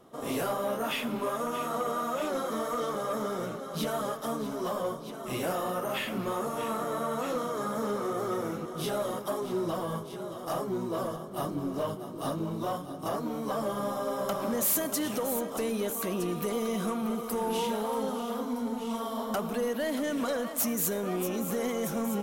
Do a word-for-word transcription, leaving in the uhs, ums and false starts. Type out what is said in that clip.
या रहमान या अल्लाह या रहमान या अल्लाह अल्लाह अल्लाह अल्लाह अल्लाह। अपने सजदों पे यकीन दे हमको, अब्र रहमत सी ज़मीं दे हम